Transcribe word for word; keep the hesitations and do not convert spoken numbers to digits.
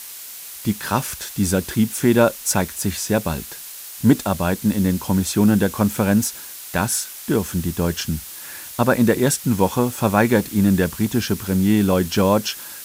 Die Kraft dieser Triebfeder zeigt sich sehr bald. Mitarbeiten in den Kommissionen der Konferenz, das dürfen die Deutschen. Aber in der ersten Woche verweigert ihnen der britische Premier Lloyd George